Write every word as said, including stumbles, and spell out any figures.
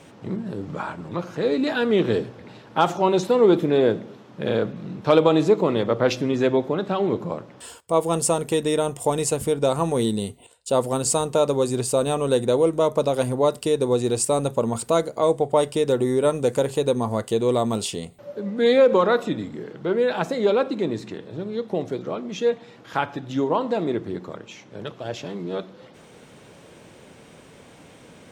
این برنامه خیلی عمیقه. افغانستان رو بتونه طالبانیزه کنه و پشتونیزه بکنه، تموم کار. په افغانستان کې د ایران پخوانی سفیر دا هم ویلي چې افغانستان ته د وزیرستانیانو لیږدول به په دغه هیواد کې د وزیرستان د پرمختګ او په پای کې د ډیورند د کرښې د محو کېدو لامل شي. به یه عبارتی دیگه ببین اصلا ایالت دیگه نیست که، یه کنفدرال میشه، خط دیورند هم میره پی کارش، یعنی قشنگ میاد